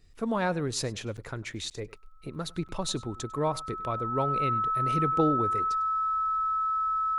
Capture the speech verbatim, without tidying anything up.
For my other essential of a country stick, it must be possible to grasp it by the wrong end and hit a ball with it.